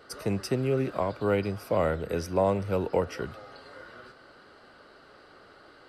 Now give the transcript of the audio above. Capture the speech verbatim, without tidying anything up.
The continually operating farm is Long Hill Orchard.